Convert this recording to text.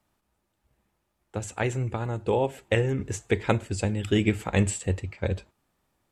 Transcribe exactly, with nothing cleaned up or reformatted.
Das Eisenbahner Dorf Elm ist bekannt für seine rege Vereinstätigkeit.